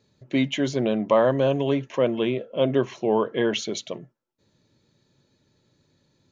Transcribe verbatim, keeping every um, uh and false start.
It features an environmentally friendly underfloor air system.